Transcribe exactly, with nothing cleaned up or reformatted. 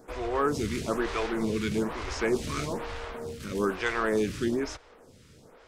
floors of every building loaded into the save file that were generated previously.